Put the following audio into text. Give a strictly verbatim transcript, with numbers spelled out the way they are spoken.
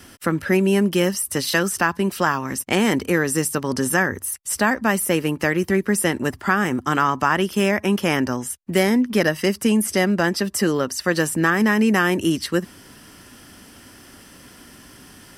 From premium gifts to show-stopping flowers and irresistible desserts, start by saving thirty-three percent with Prime on all body care and candles. Then get a fifteen-stem bunch of tulips for just nine ninety-nine each with